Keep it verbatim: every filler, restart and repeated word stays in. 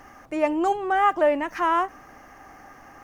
เตียงนุ่มมากเลยนะคะ